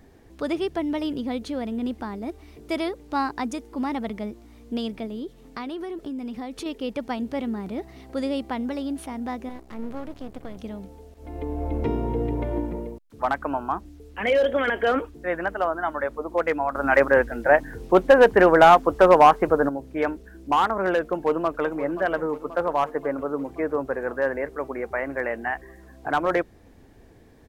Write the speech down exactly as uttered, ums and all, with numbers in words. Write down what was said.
புதுகை பண்பலை நிகழ்ச்சி ஒருங்கிணைப்பாளர் திரு ப அஜித்குமார் அவர்கள். நேர்களே, அனைவரும் இந்த நிகழ்ச்சியை கேட்டு பயன்பெறுமாறு புதுகை பண்பலையின் சார்பாக அன்போடு கேட்டுக்கொள்கிறோம். வணக்கம் அம்மா. அனைவருக்கும் வணக்கம். இந்த தினத்துல வந்து நம்முடைய புதுக்கோட்டை மாவட்டத்தில் நடைபெற இருக்கின்ற புத்தக திருவிழா, புத்தக வாசிப்பதன் முக்கியம், மாணவர்களுக்கும் பொதுமக்களுக்கும் எந்த அளவு புத்தக வாசிப்பு என்பது முக்கியத்துவம் பெறுகிறது, அதில் ஏற்படக்கூடிய பயன்கள் என்ன, நம்மளுடைய